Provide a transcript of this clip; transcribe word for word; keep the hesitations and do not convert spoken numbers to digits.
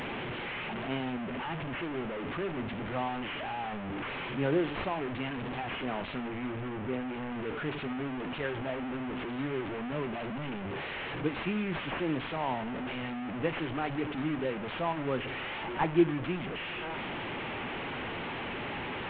And I consider it a privilege because, um, you know, there's a song of Janet Pascal. Some of you who have been in the Christian movement, charismatic movement for years will know that name. But she used to sing a song, and this is my gift to you today. The song was, I Give You Jesus.